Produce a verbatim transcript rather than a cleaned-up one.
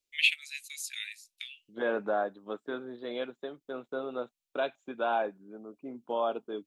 mexer nas redes sociais. Então... Verdade. Vocês, engenheiros, sempre pensando nas praticidades e no que importa e o